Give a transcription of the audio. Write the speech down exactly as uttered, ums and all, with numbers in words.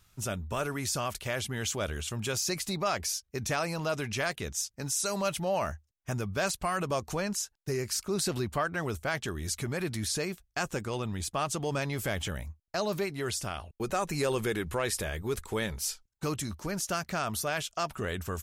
on buttery soft cashmere sweaters from just sixty bucks, Italian leather jackets, and so much more. And the best part about Quince, they exclusively partner with factories committed to safe, ethical, and responsible manufacturing. Elevate your style without the elevated price tag with Quince. Go to quince.com slash upgrade for